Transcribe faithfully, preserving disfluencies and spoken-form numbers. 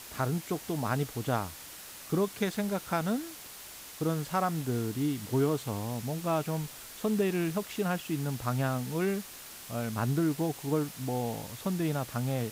다른 쪽도 많이 보자. 그렇게 생각하는 그런 사람들이 모여서 뭔가 좀 선대위를 혁신할 수 있는 방향을 만들고 그걸 뭐 선대위나 당에